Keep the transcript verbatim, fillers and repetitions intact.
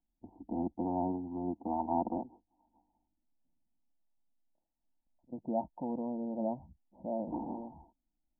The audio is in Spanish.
Te amarras. Qué asco, bro, de verdad. O sea,